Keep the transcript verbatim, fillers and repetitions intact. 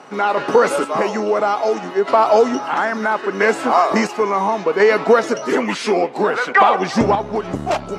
Not oppressive, pay you what I owe you. If I owe you, I am not finessing. Peaceful and humble, they aggressive, then we show aggression. If I was you, I wouldn't fuck with